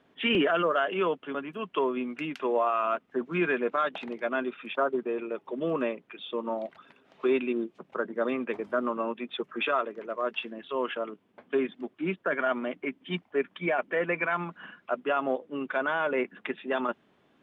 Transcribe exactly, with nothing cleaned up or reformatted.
Sì, allora io prima di tutto vi invito a seguire le pagine, i canali ufficiali del Comune, che sono quelli praticamente che danno la notizia ufficiale, che è la pagina e social Facebook, Instagram, e chi, per chi ha Telegram abbiamo un canale che si chiama